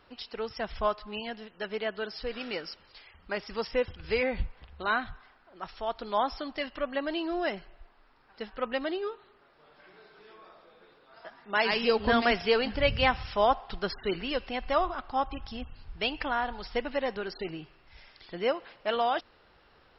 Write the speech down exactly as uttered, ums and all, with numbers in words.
trouxe a foto minha da vereadora Sueli mesmo. Mas se você ver lá, na foto nossa não teve problema nenhum, é. Não teve problema nenhum. Mas Aí eu, não, mas eu entreguei a foto da Sueli, eu tenho até a cópia aqui, bem clara, mostrei para a vereadora Sueli. Entendeu? É lógico.